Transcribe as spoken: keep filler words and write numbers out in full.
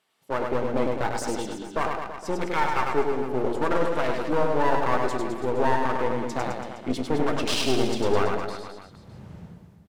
before I go and make that decision. But still the card back open for is one of those players, if you're on wildcard this week, if you're a wildcard game in ten, he's pretty much a shoe into your lineups.